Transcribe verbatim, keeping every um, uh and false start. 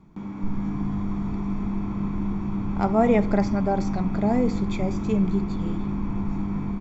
авария в краснодарском крае с участием детей